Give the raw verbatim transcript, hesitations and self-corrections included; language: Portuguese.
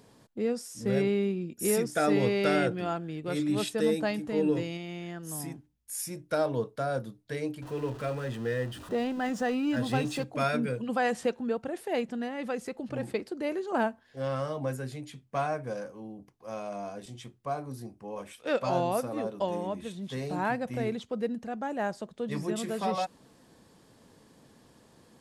Eu não é? sei, Se eu está sei, meu lotado, amigo. Acho que eles você não têm está que colocar. Se entendendo. se está lotado, tem que colocar mais médico. Tem, mas aí A não vai gente ser com, paga. não vai ser com o meu prefeito, né? Aí vai ser com o prefeito deles lá. Não, mas a gente paga o, a, a gente paga os impostos, É, paga o óbvio, salário óbvio, a deles, gente tem que paga para ter. eles poderem trabalhar. Só que eu estou Eu vou dizendo te da falar, gestão.